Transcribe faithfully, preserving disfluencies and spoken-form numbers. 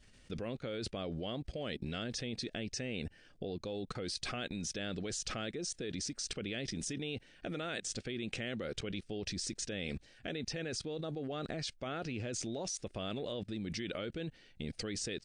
The Broncos by one point, nineteen to eighteen, while the Gold Coast Titans down the West Tigers thirty-six twenty-eight in Sydney, and the Knights defeating Canberra twenty-four to sixteen. And in tennis, world number one Ash Barty has lost the final of the Madrid Open in three sets